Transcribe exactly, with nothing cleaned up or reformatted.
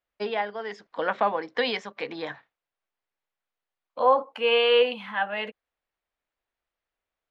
Veía algo de su color favorito y eso quería. Okey, a ver.